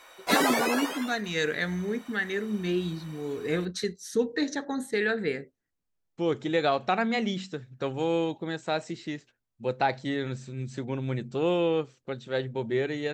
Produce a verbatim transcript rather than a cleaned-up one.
É muito maneiro, é muito maneiro mesmo. Eu te super te aconselho a ver. Pô, que legal. Tá na minha lista. Então vou começar a assistir. Botar aqui no, no segundo monitor, quando tiver de bobeira e